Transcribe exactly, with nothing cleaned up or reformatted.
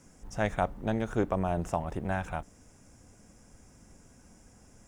ใช่ครับนั่นก็คือประมาณสองอาทิตย์หน้าครับ